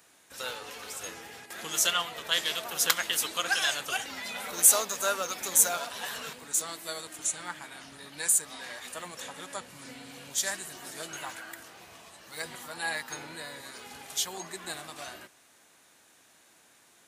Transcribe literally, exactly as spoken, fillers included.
طيب يا دكتور سامح. كل سنة وأنت طيب يا دكتور سامح يا سكرة الأناتومي. كل سنة وأنت طيب يا دكتور سامح. كل سنة وأنت طيب يا دكتور سامح. أنا من الناس اللي احترمت حضرتك من مشاهدة الفيديوهات بتاعتك. بجد فأنا كان متشوق جدا أنا بقى